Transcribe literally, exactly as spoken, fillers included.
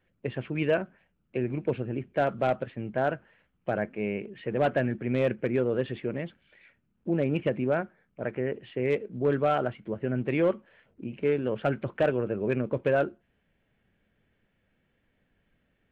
esa subida, el Grupo Socialista va a presentar, para que se debata en el primer periodo de sesiones, una iniciativa para que se vuelva a la situación anterior y que los altos cargos del gobierno de Cospedal